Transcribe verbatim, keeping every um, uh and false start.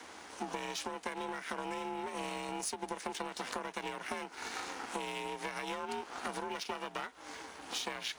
בשמונה פעמים האחרונים נשיא בדרכים שונות לחקור את אליאור חן, והיום עברו לשלב הבא